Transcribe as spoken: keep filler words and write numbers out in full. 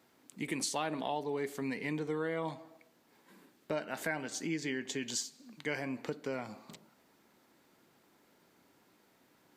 You can slide them all the way from the end of the rail, but I found it's easier to just go ahead and put the